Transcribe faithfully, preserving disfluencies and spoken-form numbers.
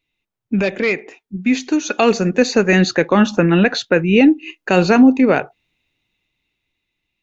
Decret, vistos els antecedents que consten en l'expedient que els ha motivat.